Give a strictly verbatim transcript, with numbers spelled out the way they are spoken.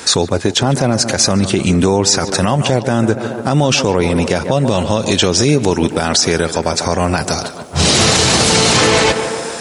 صحبت چند تن از کسانی که این دور ثبت نام کردند، اما شورای نگهبان به آنها اجازه ورود به عرصه رقابت‌ها را نداد.